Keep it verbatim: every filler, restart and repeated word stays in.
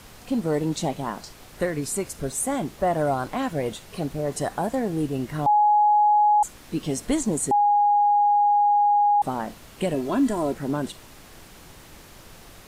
Converting checkout, thirty-six percent better on average compared to other leading commerce. Because businesses five. Get a one dollar per month